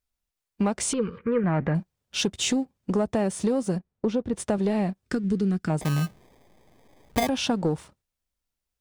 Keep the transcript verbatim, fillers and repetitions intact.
«Максим, не надо!» — шепчу, глотая слезы, уже представляя, как буду наказана. Пара шагов.